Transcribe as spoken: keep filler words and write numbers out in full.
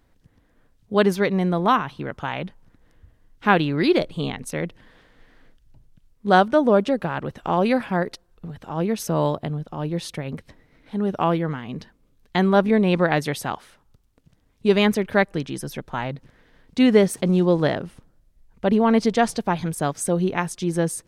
"What is written in the law?" he replied. "How do you read it?" he answered. "Love the Lord your God with all your heart, with all your soul, and with all your strength, and with all your mind, and love your neighbor as yourself." "You have answered correctly," Jesus replied. "Do this and you will live." But he wanted to justify himself, so he asked Jesus,